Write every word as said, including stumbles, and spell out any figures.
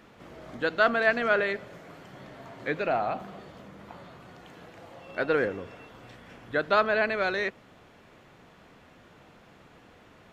जद्दा में रहने वाले इधर आ, इधर देख लो, जद्दा में रहने वाले